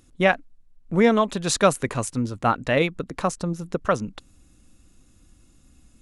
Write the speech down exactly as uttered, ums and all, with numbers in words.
Yet, we are not to discuss the customs of that day, but the customs of the present.